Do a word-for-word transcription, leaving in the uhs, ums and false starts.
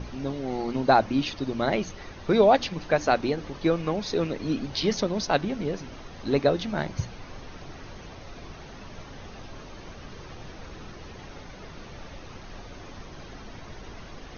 não, não dá bicho e tudo mais, foi ótimo ficar sabendo, porque eu não sei, eu, e disso eu não sabia mesmo. Legal demais.